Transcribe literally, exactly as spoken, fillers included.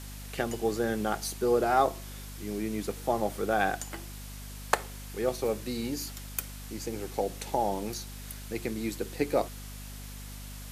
chemicals in and not spill it out. You know, we didn't use a funnel for that. We also have these. These things are called tongs. They can be used to pick up